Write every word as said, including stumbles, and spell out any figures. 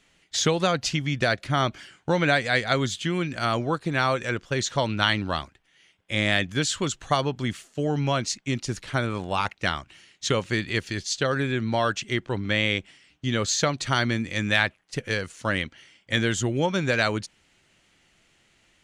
sold out T V dot com. Roman, I, I, I was doing uh, working out at a place called Nine Round, and this was probably four months into kind of the lockdown. So if it if it started in March, April, May, you know, sometime in in that t- uh, frame, and there's a woman that I would